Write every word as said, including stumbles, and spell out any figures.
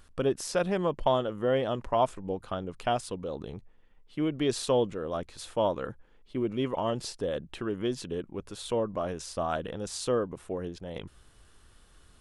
but it set him upon a very unprofitable kind of castle-building. He would be a soldier like his father. He would leave Arnstead to revisit it with the sword by his side and a sir before his name.